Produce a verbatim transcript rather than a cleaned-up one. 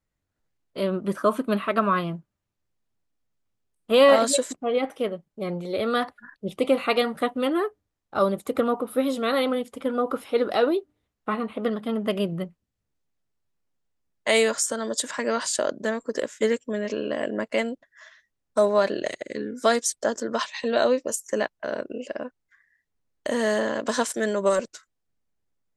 أم، بتخوفك من حاجة معينة. هي اه هي شفت. سفريات كده يعني، يا اما نفتكر حاجة نخاف منها، او نفتكر موقف وحش معانا، يا اما نفتكر موقف حلو قوي فاحنا نحب المكان ده جدا. ايوه، خصوصا لما تشوف حاجة وحشة قدامك وتقفلك من ال- المكان. هو الفايبس بتاعت البحر حلوة قوي، بس لا ال- آه بخاف منه برضه.